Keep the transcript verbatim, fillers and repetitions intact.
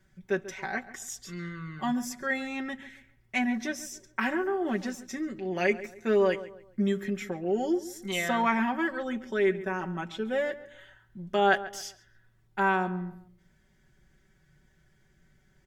the text mm. on the screen. And it just, I don't know, I just didn't like the, like, new controls. Yeah. So I haven't really played that much of it. But, um...